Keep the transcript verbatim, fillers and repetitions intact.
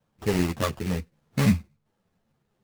Till you talk to me.